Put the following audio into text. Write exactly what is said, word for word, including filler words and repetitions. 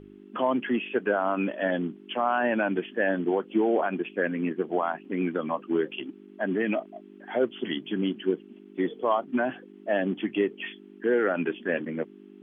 can't we sit down and try and understand what your understanding is of why things are not working? And then hopefully to meet with his partner and to get her understanding of